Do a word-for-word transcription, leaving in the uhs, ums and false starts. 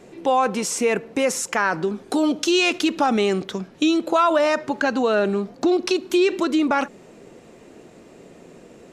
pode ser pescado, com que equipamento, em qual época do ano, com que tipo de embarcação.